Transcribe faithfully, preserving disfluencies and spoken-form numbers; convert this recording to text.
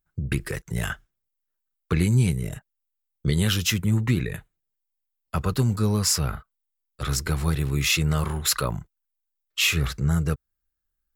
Беготня. Пленение. Меня же чуть не убили. А потом голоса, разговаривающие на русском. Черт, надо